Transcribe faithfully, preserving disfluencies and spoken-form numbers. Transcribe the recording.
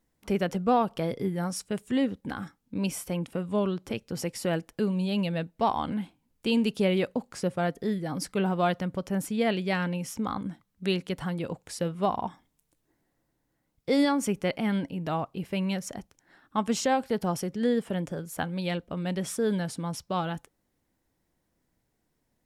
tittar tillbaka i hans förflutna, misstänkt för våldtäkt och sexuellt umgänge med barn, det indikerar ju också för att Ian skulle ha varit en potentiell gärningsman, vilket han ju också var. Ian sitter än idag i fängelset. Han försökte ta sitt liv för en tid sedan med hjälp av mediciner som han sparat.